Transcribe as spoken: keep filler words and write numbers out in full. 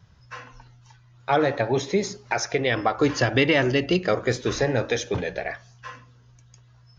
Hala eta guztiz, azkenean bakoitza bere aldetik aurkeztu zen hauteskundeetara.